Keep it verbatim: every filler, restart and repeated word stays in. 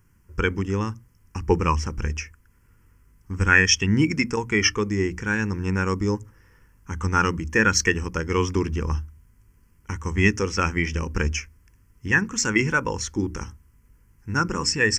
Prebudila a pobral sa preč. Vraj ešte nikdy toľkej škody jej krajanom nenarobil, ako narobí teraz, keď ho tak rozdurdila. Ako vietor zahvížďal preč. Janko sa vyhrabal z kúta. Nabral si aj z